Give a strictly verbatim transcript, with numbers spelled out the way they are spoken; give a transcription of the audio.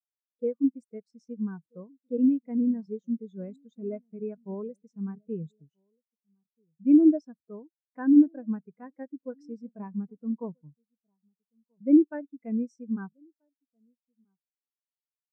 Και έχουν πιστέψει σίγμα αυτό, και είναι ικανοί να ζήσουν τις ζωές τους ελεύθεροι από όλες τις αμαρτίες τους. Δίνοντας αυτό, κάνουμε πραγματικά κάτι που αξίζει πράγματι τον κόπο. Δεν υπάρχει κανείς σίγμα